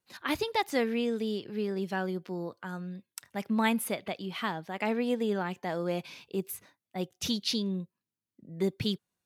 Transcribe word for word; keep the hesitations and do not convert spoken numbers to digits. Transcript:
I think that's a really, really valuable um like mindset that you have. Like I really like that where it's like teaching the people